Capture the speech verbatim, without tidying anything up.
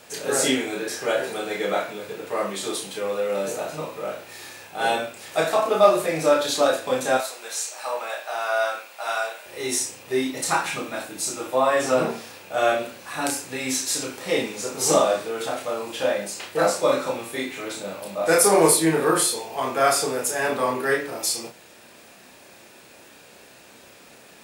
assuming that it's correct, and when they go back and look at the primary source material they realise that's not correct. Um, a couple of other things I'd just like to point out on this helmet um, uh, is the attachment method. So the visor um, has these sort of pins at the side that are attached by little chains. That's quite a common feature, isn't it, on bassinets? That's almost universal on bassinets and on great bassinets.